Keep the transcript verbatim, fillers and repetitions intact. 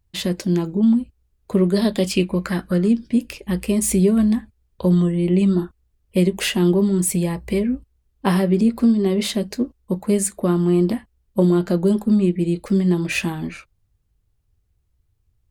ashatu na gumwe kuruga aha kakiiko ka Olympic ak'ensi yoona omuri Lima erikushangwa omunsi ya Peru aha abiri ikumi na bishatu okwezi kwa mwenda omwaka gw'enkumi ibiri ikumi na mushanju.